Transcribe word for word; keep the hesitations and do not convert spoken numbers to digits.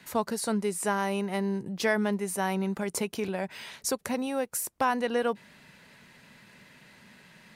focused on design and German design in particular. So can you expand a little?